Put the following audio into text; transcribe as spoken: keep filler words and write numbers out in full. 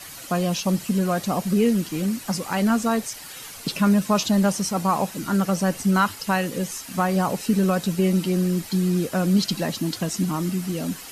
weil ja schon viele Leute auch wählen gehen. Also einerseits, ich kann mir vorstellen, dass es aber auch andererseits ein Nachteil ist, weil ja auch viele Leute wählen gehen, die ähm, nicht die gleichen Interessen haben wie wir.